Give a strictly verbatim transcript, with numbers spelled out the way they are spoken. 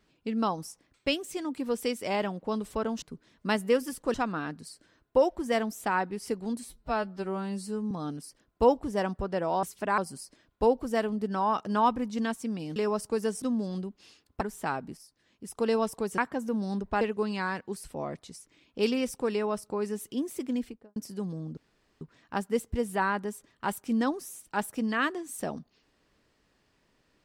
Irmãos, pense no que vocês eram quando foram chamados, mas Deus escolheu chamados. Poucos eram sábios segundo os padrões humanos. Poucos eram poderosos, fracos. Poucos eram de no, nobre de nascimento. Escolheu as coisas do mundo para os sábios. Escolheu as coisas fracas do mundo para envergonhar os fortes. Ele escolheu as coisas insignificantes do mundo, as desprezadas, as que, não, as que nada são,